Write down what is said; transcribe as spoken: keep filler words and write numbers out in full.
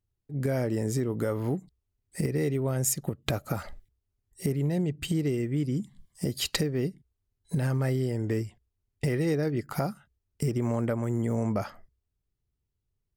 Ggaali enzirugavu era eri wansi ku ttaka. Erina emipiira ebiri, ekitebe n'amayembe era erabika eri munda mu nnyumba.